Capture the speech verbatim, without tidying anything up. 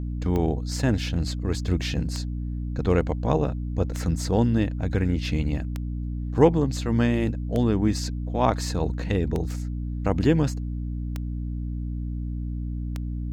to sanctions restrictions, которая попала под санкционные ограничения. Problems remain only with coaxial cables. Проблема